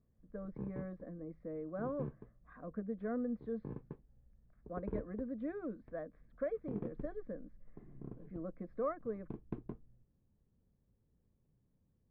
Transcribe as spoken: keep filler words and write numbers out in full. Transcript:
those years and they say, well, how could the Germans just want to get rid of the Jews? That's crazy, they're citizens. If you look historically,